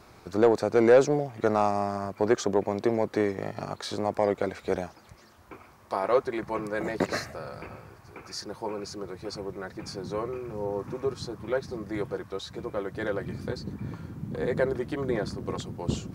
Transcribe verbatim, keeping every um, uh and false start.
Δουλεύω τις ατέλειές μου για να αποδείξω στον προπονητή μου ότι αξίζει να πάρω και άλλη ευκαιρία. Παρότι λοιπόν δεν έχεις τα... τις συνεχόμενες συμμετοχές από την αρχή της σεζόν, ο Τούντορ σε τουλάχιστον δύο περιπτώσεις, και το καλοκαίρι αλλά και χθες, έκανε δική μνήμα στο πρόσωπό σου.